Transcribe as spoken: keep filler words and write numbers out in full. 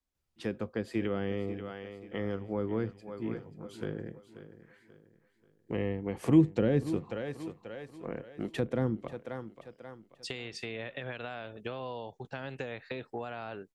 chetos que sirvan en, en el juego este, tío. No sé. Me, me frustra eso. Bueno, mucha trampa. Sí, sí, es, es verdad. Yo justamente dejé de jugar al,